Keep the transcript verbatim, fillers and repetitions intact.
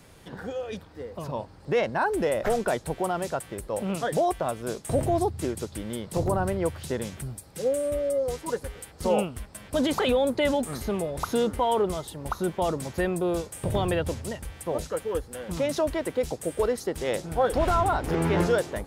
グーいってそうで、なんで今回常滑かっていうと、うん、ボーターズここぞっていう時に常滑によく来てるんよ、うん、おおそうですね。そう、うん、まあ実際よんていボックスもスーパーオルナシもスーパーオルも全部常滑でやったもんね。確かにそうですね。検証系って結構ここでしてて、戸田は実験場やったんや